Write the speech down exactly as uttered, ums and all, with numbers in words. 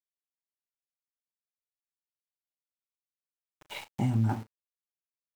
È una